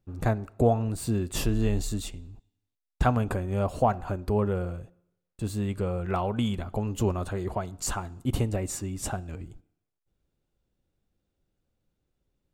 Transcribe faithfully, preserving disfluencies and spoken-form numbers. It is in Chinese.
你看光是吃这件事情，他们可能要换很多的，就是一个劳力啦工作，然后才可以换一餐，一天才吃一餐而已。